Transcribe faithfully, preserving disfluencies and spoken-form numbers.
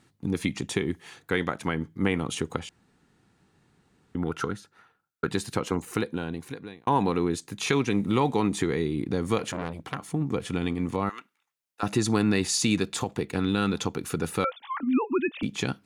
in the future too. Going back to my main answer to your question, more choice. But just to touch on Flip Learning, Flip Learning, our model is the children log on to a their virtual learning platform, virtual learning environment. That is when they see the topic and learn the topic for the first time, not with a teacher.